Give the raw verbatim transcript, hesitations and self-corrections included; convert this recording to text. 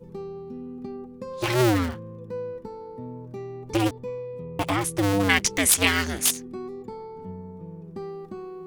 Januar. Der erste Monat des Jahres.